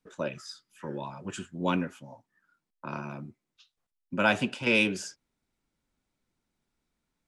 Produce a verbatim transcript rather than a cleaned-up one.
place for a while, which was wonderful. Um, but I think caves